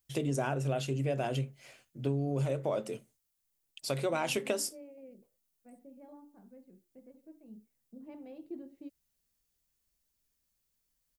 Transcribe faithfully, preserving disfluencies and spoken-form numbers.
masterizada, sei lá, cheia de verdade do Harry Potter. Só que eu Vai, acho que vai as. ser, vai ser relançado, vai, ser- vai ter tipo assim, um remake do filme.